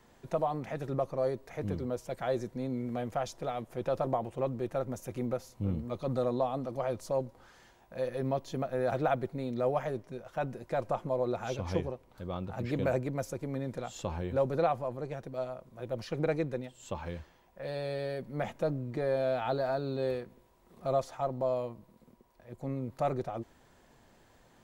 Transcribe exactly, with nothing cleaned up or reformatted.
طبعا حته الباك رايت، حته مم. المساك عايز اتنين، ما ينفعش تلعب في ثلاث اربع بطولات بثلاث مساكين بس، مم. لا قدر الله عندك واحد اتصاب الماتش هتلعب باثنين، لو واحد خد كارت احمر ولا حاجه صحيح. شكرا هيبقى عندك هتجيب مشكلة. هتجيب مساكين منين تلعب؟ صحيح. لو بتلعب في افريقيا هتبقى هتبقى مشكله كبيره جدا يعني. صحيح. محتاج على الاقل راس حربه يكون تارجت على